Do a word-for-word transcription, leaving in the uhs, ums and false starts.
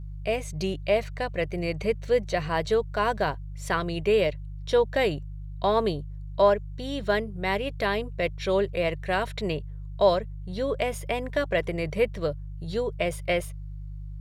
S D F का प्रतिनिधित्व जहाजों कागा, सामीडेयर, चोकई, औमी और P one maritime petrol aircraft ने और यू एस एन का प्रतिनिधित्व यू एस एस